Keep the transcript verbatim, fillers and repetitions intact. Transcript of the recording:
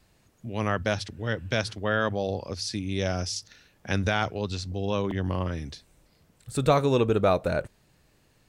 won our best wear, best wearable of C E S, and that will just blow your mind. So talk a little bit about that.